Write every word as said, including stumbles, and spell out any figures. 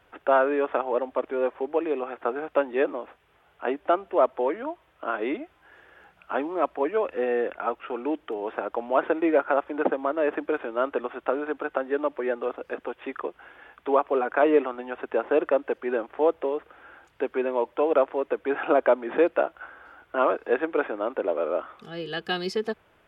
estadios a jugar un partido de fútbol y los estadios están llenos. Hay tanto apoyo ahí, hay un apoyo eh, absoluto, o sea, como hacen ligas cada fin de semana es impresionante, los estadios siempre están llenos apoyando a estos chicos. Tú vas por la calle, los niños se te acercan, te piden fotos, te piden autógrafos, te piden la camiseta. ¿Sabes? Es impresionante, la verdad. Ay, la camiseta